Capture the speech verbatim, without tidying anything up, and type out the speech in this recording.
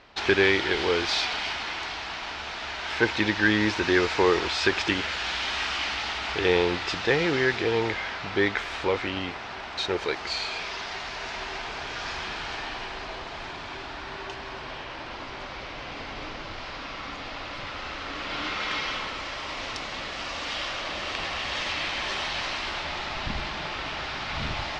Today it was fifty degrees, the day before it was sixty. And today we are getting big fluffy snowflakes.